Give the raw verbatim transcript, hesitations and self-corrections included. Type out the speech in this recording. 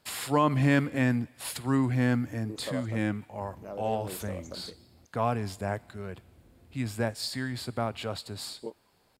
from him and through him and to him are all things. God is that good. He is that serious about justice.